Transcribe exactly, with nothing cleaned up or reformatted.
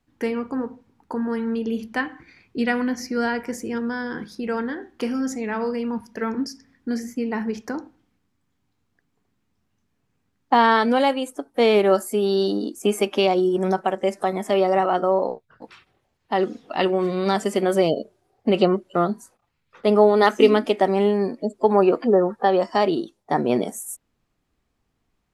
tengo como, como en mi lista ir a una ciudad que se llama Girona, que es donde se grabó Game of Thrones. No sé si la has visto. Ah, no la he visto, pero sí, sí sé que ahí en una parte de España se había grabado al- algunas escenas de, de Game of Thrones. Tengo una prima Sí, que también es como yo, que le gusta viajar y también es.